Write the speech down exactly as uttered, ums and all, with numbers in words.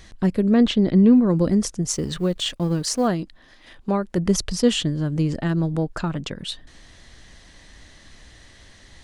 I could mention innumerable instances which, although slight, mark the dispositions of these admirable cottagers.